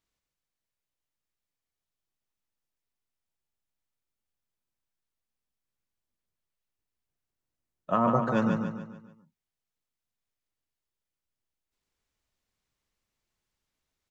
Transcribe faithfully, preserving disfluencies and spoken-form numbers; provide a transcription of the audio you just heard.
Ah, bacana.